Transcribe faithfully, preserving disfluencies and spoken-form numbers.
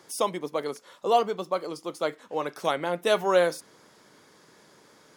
some people's bucket list. A lot of people's bucket list looks like, I want to climb Mount Everest.